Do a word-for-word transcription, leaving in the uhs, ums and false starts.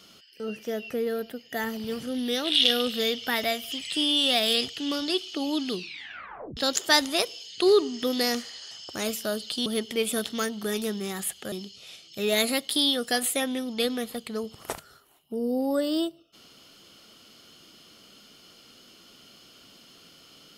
Porque aquele outro carnívoro, meu Deus, ele parece que é ele que manda em tudo. Tenta fazer tudo, né? Mas só que representa uma grande ameaça pra ele. Ele acha que eu quero ser amigo dele, mas só que não. Ui.